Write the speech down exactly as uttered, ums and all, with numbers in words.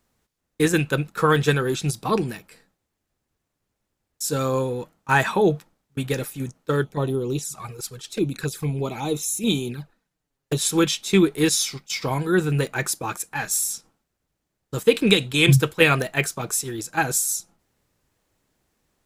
isn't the current generation's bottleneck. So I hope we get a few third-party releases on the Switch too, because from what I've seen, the Switch two is stronger than the Xbox S. So if they can get games to play on the Xbox Series S,